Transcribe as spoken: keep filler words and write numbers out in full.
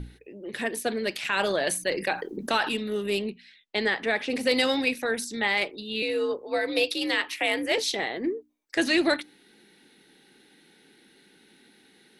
kind of some of the catalysts that got, got you moving in that direction? Because I know when we first met, you were making that transition because we worked